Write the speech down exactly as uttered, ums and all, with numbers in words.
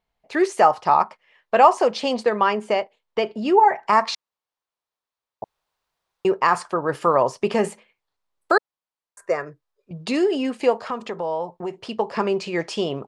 through self-talk, but also change their mindset that you are actually, you ask for referrals. Because first ask them, do you feel comfortable with people coming to your team?